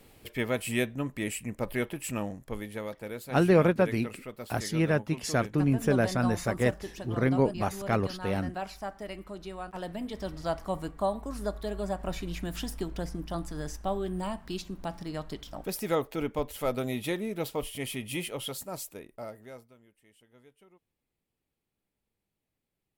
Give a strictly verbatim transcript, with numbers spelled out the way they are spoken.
śpiewać jedną pieśń patriotyczną, powiedziała Teresa. Alde horretatik, hasieratik sartu nintzela esan dezaket, urrengo bazkalostean. Ale będzie też dodatkowy konkurs, do którego zaprosiliśmy wszystkie uczestniczące zespoły na pieśń patriotyczną. Festiwal, który potrwa do niedzieli, rozpocznie się dziś o szesnastej, a gwiazdą jutrzejszego wieczoru